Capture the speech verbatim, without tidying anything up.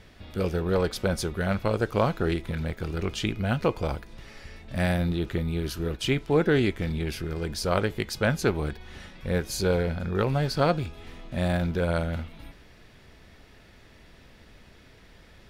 build a real expensive grandfather clock, or you can make a little cheap mantle clock. And you can use real cheap wood, or you can use real exotic, expensive wood. It's uh, a real nice hobby. And uh,